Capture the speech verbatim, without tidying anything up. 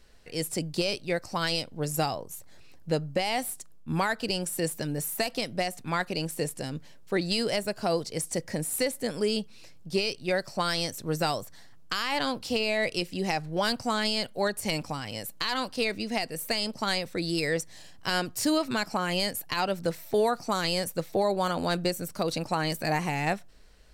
is to get your client results. The best marketing system, the second best marketing system for you as a coach is to consistently get your clients results. I don't care if you have one client or ten clients. I don't care if you've had the same client for years. Um, two of my clients out of the four clients, the four one-on-one business coaching clients that I have,